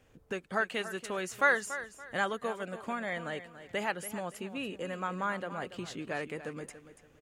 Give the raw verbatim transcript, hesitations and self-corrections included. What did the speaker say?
the her kids the toys first, and I look over in the corner and like they had a small T V, and in my mind I'm like, Keisha, you gotta get them a T V.